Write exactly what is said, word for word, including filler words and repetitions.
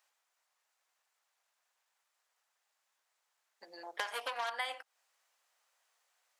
Con thấy cái món đấy